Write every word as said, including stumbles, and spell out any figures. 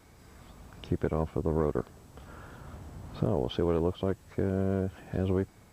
keep it off of the rotor. So we'll see what it looks like uh, as we